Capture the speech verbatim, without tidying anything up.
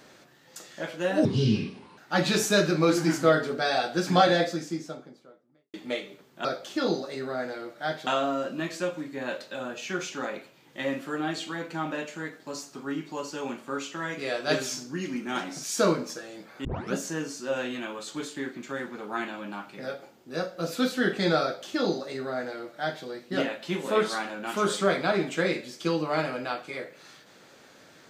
After that? I just said that most of these cards are bad. This might actually see some constructed. Maybe. Uh, kill a rhino, actually. Uh, next up we've got uh, Sure Strike. And for a nice red combat trick, plus three, plus oh, and first strike, yeah, that's really nice. So insane. This says, uh, you know, a Swift Spear can trade with a rhino and not kill. Yep, yep. A Swift Spear can uh, kill a rhino, actually. Yep. Yeah, kill first, a rhino, not First trade. strike, not even trade, just kill the rhino and not care.